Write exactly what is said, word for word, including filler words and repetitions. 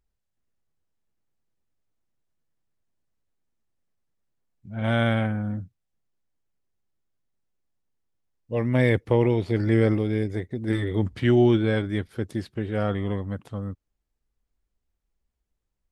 Eh, ormai è pauroso il livello dei, tec- dei computer, di effetti speciali, quello che mettono.